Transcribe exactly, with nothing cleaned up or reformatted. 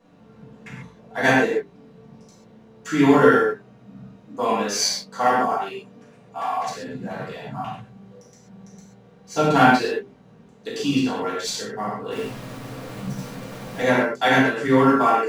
I got the pre-order bonus card body. Uh, I'll do that again. Um, sometimes it, the keys don't register properly. I got I got the pre-order body.